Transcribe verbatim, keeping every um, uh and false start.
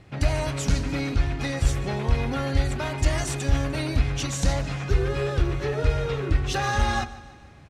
Dance with me, this woman is my destiny. She said, ooh, ooh, shut up.